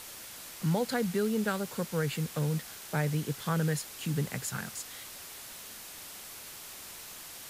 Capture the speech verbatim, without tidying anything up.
a multi-billion dollar corporation owned by the eponymous Cuban exiles.